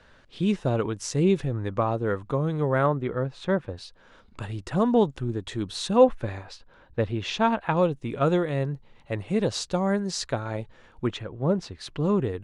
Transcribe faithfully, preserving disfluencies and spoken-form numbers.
He thought it would save him the bother of going around the Earth's surface, but he tumbled through the tube so fast that he shot out at the other end and hit a star in the sky, which at once exploded.